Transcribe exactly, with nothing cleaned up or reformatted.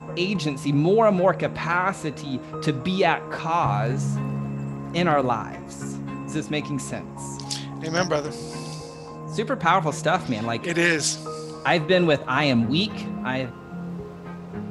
agency, more and more capacity to be at cause in our lives. Is this making sense? Amen, brother. Super powerful stuff, man. Like it is. I've been with I Am Weak. I